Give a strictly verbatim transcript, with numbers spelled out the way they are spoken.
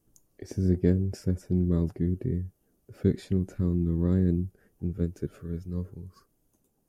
It is again set in Malgudi, the fictional town Narayan invented for his novels.